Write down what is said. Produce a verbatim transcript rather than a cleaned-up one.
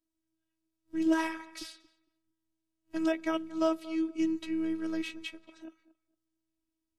Relax. And let God love you into a relationship with Him.